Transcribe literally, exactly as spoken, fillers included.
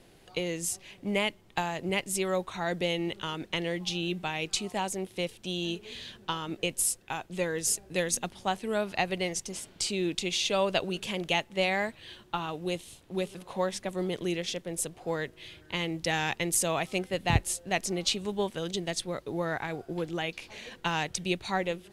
is net uh, net zero carbon um, energy by two thousand fifty. Um, it's uh, there's there's a plethora of evidence to to to show that we can get there uh, with with of course government leadership and support, and uh, and so I think that that's that's an achievable vision. That's where where I would like uh, to be a part of